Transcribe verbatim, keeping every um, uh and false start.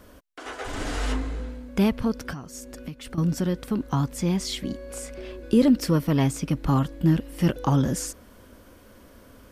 Der Podcast wird gesponsert vom A C S Schweiz, ihrem zuverlässigen Partner für alles